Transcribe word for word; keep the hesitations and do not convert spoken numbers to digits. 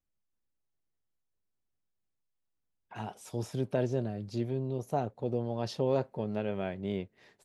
あ、そうするとあれじゃない、自分のさ、子供が小学校になる前に、